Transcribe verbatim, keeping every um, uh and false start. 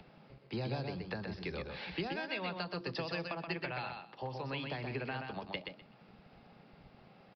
ビアガーデン行ったんですけど、ビアガーデン終わった後ってちょうど酔っ払ってるから放送のいいタイミングだなと思って。